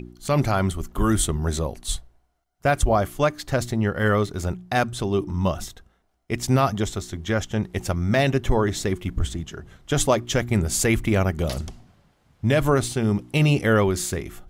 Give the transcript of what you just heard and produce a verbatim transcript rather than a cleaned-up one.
sometimes with gruesome results. That's why flex testing your arrows is an absolute must. It's not just a suggestion, it's a mandatory safety procedure, just like checking the safety on a gun. Never assume any arrow is safe.